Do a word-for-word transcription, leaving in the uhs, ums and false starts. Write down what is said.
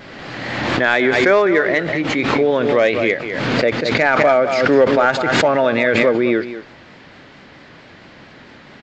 Now you fill your N P G coolant right here. Take this cap out, screw a plastic funnel, and here's where we